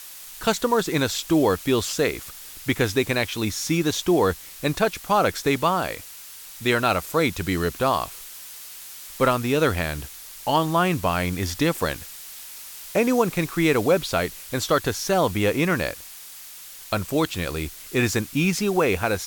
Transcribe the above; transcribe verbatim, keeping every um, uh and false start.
Customers in a store feel safe because they can actually see the store and touch products they buy. They are not afraid to be ripped off. But on the other hand, online buying is different. Anyone can create a website and start to sell via internet. Unfortunately, it is an easy way how to